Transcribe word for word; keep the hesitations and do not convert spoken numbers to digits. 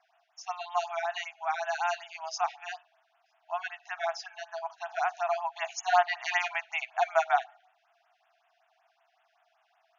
صلى الله عليه وعلى آله وصحبه ومن اتبع سنته واقتفى أثره بإحسان إلى يوم الدين. أما بعد،